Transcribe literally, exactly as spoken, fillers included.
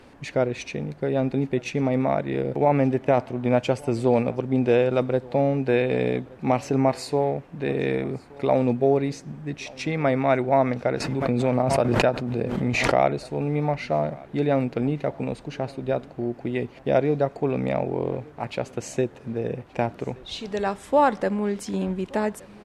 mișcare scenică. I-a întâlnit pe cei mai mari oameni de teatru din această zonă, vorbind de Le Breton, de Marcel Marceau, de clownul Boris, deci cei mai mari oameni care se duc în zona asta de teatru de mișcare, să o numim așa. El i-a întâlnit, i-a cunoscut și a studiat cu, cu ei. Iar eu de acolo mi-au uh, această sete de teatru. Și de la foarte mulți invitați